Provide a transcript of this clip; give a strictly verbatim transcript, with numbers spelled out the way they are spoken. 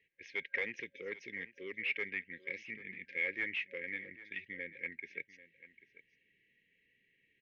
Es wird ganze Kreuzung mit bodenständigen Rassen in Italien, Spanien und Griechenland eingesetzt.